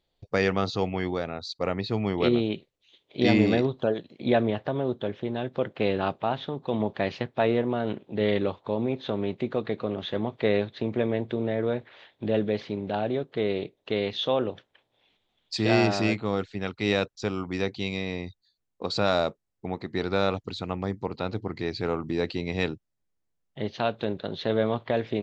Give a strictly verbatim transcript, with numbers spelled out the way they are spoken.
Spider-Man son muy buenas, para mí son muy buenas. Y, y a mí me Y gustó, el- y a mí hasta me gustó el final porque da paso como que a ese Spider-Man de los cómics o mítico que conocemos que es simplemente un héroe del vecindario que, que es solo. O sí, sí, sea, con el final que ya se le olvida quién es, o sea, como que pierde a las personas más importantes porque se le olvida quién es él. exacto, entonces vemos que al